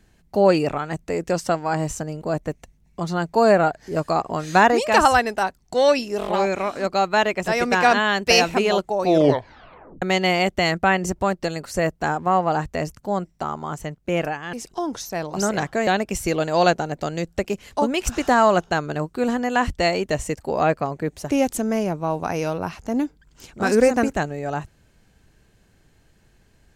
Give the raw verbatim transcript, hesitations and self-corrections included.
koiran, että jossain vaiheessa, niin kuin, että on sellainen koira, joka on värikäs. Minkälainen tämä koira? Koira, joka on värikäs ja pitää ääntä ja vilkkuu ja menee eteenpäin. Niin se pointti on niin kuin se, että vauva lähtee sitten konttaamaan sen perään. Siis onko sellaisia? No näköjään ainakin silloin, niin oletan, että on nytkin. Mutta miksi pitää olla tämmöinen, kun kyllähän ne lähtee itse sitten, kun aika on kypsä. Tiedätkö, meidän vauva ei ole lähtenyt. Mä no, yritän... pitänyt jo lähteä.